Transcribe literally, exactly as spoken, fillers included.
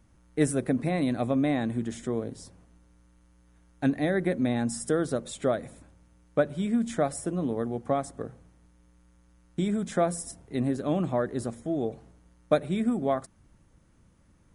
is the companion of a man who destroys. An arrogant man stirs up strife, but he who trusts in the Lord will prosper. He who trusts in his own heart is a fool, but he who walks